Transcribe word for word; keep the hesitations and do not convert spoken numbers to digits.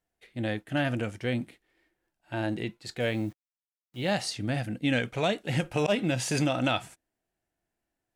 you know, can I have another drink? And it just going, yes, you may have, you know, polite, politeness is not enough.